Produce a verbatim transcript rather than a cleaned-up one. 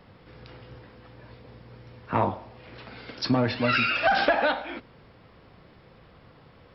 How? It's Marsh Martin.